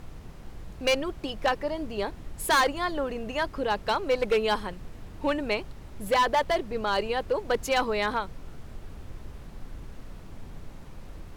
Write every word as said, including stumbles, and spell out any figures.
ਮੈਨੂੰ ਟੀਕਾਕਰਨ ਦੀਆਂ ਸਾਰੀਆਂ ਲੋੜੀਂਦੀਆਂ ਖ਼ੁਰਾਕਾਂ ਮਿਲ ਗਈਆਂ ਹਨ। ਹੁਣ ਮੈਂ ਜ਼ਿਆਦਾਤਰ ਬਿਮਾਰੀਆਂ ਤੋਂ ਬਚਿਆ ਹੋਇਆ ਹਾਂ।